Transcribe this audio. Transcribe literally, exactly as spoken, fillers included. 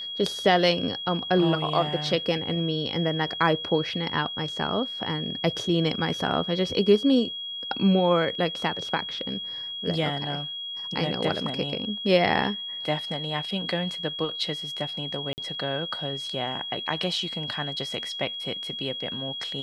just selling um a Oh lot of the yeah. chicken and meat, and then like I portion it out myself and I clean it myself. I just it gives me more like satisfaction. Like, Yeah, okay, no. I No, know what I'm definitely. cooking. Yeah. Definitely. I think going to the butchers is definitely the way to go because, yeah, I, I guess you can kind of just expect it to be a bit more clean